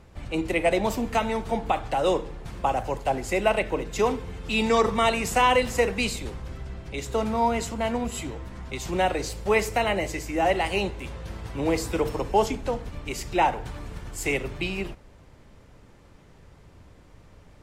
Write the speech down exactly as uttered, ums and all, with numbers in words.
Entregaremos un camión compactador para fortalecer la recolección y normalizar el servicio. Esto no es un anuncio, es una respuesta a la necesidad de la gente. Nuestro propósito es claro: servir.